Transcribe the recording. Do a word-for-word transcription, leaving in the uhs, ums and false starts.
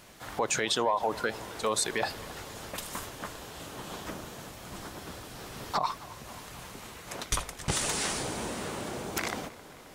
我垂直往后退，就随便。好。